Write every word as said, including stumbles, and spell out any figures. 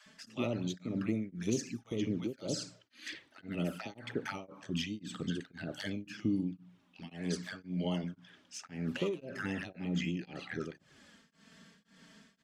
flood. I'm just going to bring this equation with us. I'm going to factor out for g, so I'm just going to have m two minus m one sine theta, and I have my g out here.